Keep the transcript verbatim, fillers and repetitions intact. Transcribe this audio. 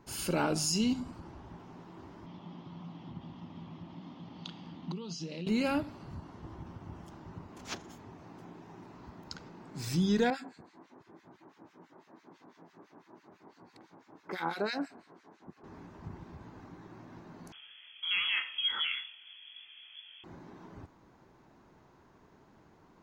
frase, groselha, vira, cara,